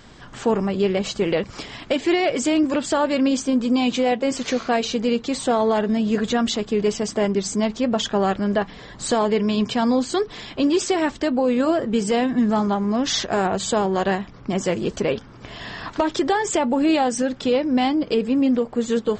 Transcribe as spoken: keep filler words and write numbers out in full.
foruma yerləşdirilir. Efirə zəng vurub sual vermək istəyən dinləyicilərdən isə çox xahiş edirik ki, suallarını yığcam şəkildə səsləndirsinlər ki, başqalarının da sual vermə imkanı olsun. İndi isə həftə boyu bizə ünvanlanmış ə, suallara nəzər yetirək. Bakıdan Səbuhi yazır ki, mən evi min doqquz yüz doxsan